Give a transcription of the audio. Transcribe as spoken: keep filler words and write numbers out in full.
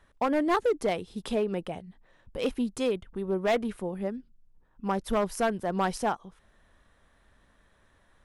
On another day he came again, but if he did, we were ready for him, my twelve sons and myself.